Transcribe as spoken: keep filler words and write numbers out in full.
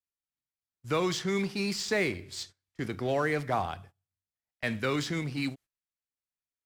those whom he saves to the glory of God, and those whom he